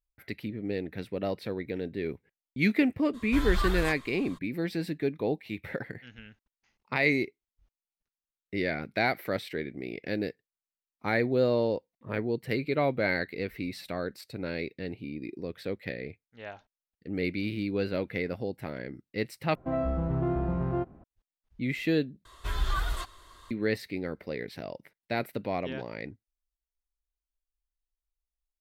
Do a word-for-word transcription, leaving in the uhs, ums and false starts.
to keep him in because what else are we gonna do? You can put Beavers into that game. Beavers is a good goalkeeper. Mm-hmm. I, yeah, that frustrated me, and it, I will, I will take it all back if he starts tonight and he looks okay. Yeah, and maybe he was okay the whole time. It's tough. You should be risking our players' health. That's the bottom yeah. line.